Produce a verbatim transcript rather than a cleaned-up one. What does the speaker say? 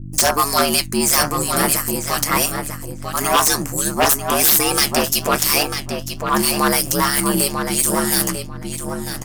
जब मैले बिजा भुइँमा झारी पठाए अनि अझ भुलवश त्यसैमा टेकी पठाए अनि मलाई ग्लानीले बिरुल्न